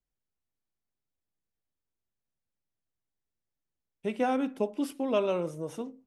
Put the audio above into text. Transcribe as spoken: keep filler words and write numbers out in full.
Peki abi toplu sporlarla arası nasıl?